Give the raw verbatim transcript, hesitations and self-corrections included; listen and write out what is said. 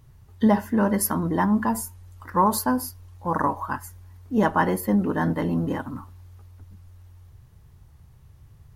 Las flores son blancas, rosas o rojas y aparecen durante el invierno.